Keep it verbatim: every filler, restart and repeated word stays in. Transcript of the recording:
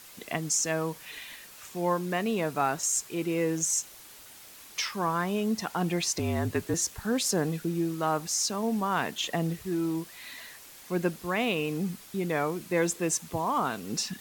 And so for many of us, it is trying to understand that this person who you love so much and who, for the brain, you know, there's this bond